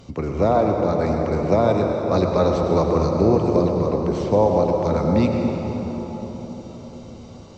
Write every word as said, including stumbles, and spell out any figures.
empresário, para a empresária, vale para os colaboradores, vale para o pessoal, vale para amigos.